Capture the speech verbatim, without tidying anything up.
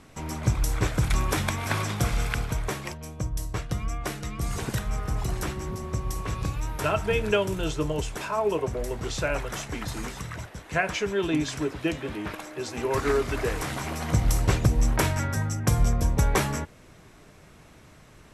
Not being known as the most palatable of the salmon species, catch and release with dignity is the order of the day.